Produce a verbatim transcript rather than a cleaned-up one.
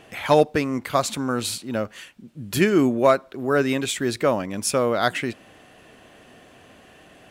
helping customers, you know, do what, where the industry is going. And so actually